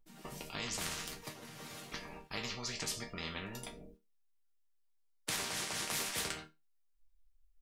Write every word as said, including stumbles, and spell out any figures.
Eisen. Eigentlich muss ich das mitnehmen.